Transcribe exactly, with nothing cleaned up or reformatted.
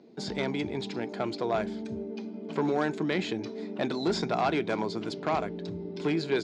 This ambient instrument comes to life. For more information and to listen to audio demos of this product, please visit